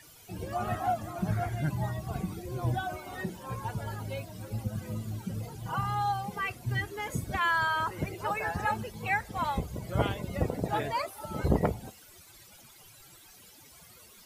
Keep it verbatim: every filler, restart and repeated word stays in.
Oh my goodness, Steph. Enjoy yourself, be careful. Right.